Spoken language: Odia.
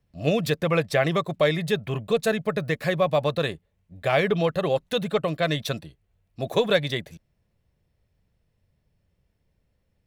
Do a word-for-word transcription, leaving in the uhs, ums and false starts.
ମୁଁ ଯେତେବେଳେ ଜାଣିବାକୁ ପାଇଲି ଯେ ଦୁର୍ଗ ଚାରିପଟେ ଦେଖାଇବା ବାବଦରେ ଗାଇଡ୍ ମୋ'ଠାରୁ ଅତ୍ୟଧିକ ଟଙ୍କା ନେଇଛନ୍ତି, ମୁଁ ଖୁବ୍ ରାଗିଯାଇଥିଲି ।